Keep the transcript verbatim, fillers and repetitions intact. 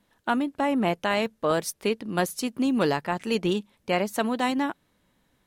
અમિતભાઈ મહેતાએ પર સ્થિત મસ્જિદની મુલાકાત લીધી ત્યારે સમુદાયના